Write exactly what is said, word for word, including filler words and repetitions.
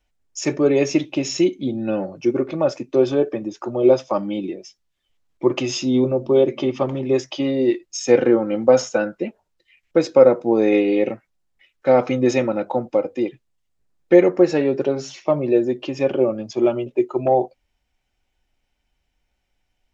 Se podría decir que sí y no. Yo creo que más que todo eso depende es como de las familias, porque si uno puede ver que hay familias que se reúnen bastante, pues para poder cada fin de semana compartir. Pero pues hay otras familias de que se reúnen solamente como